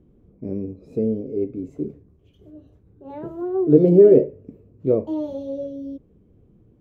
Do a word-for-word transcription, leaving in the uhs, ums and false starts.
and sing A B C. Let me hear it. Go. A.